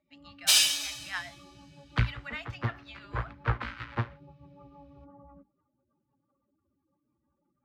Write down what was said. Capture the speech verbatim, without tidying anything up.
ego. And yet, you know, when I think of you,